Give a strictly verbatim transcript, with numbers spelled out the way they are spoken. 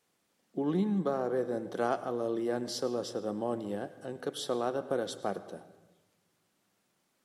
Olint va haver d'entrar a l'aliança lacedemònia encapçalada per Esparta.